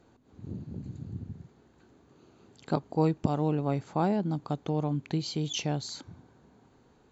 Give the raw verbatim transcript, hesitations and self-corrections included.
какой пароль вай фая на котором ты сейчас